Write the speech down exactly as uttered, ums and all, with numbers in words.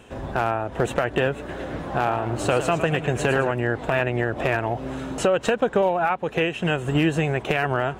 uh, perspective. Um, so, so something to consider when you're planning your panel. So a typical application of using the camera